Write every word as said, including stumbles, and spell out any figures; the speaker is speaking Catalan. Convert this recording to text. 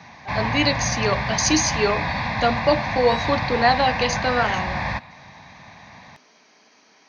En direcció a Sició tampoc fou afortunada aquesta vegada.